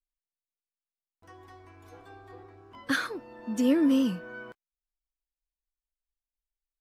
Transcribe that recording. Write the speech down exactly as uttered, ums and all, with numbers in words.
Oh, dear me.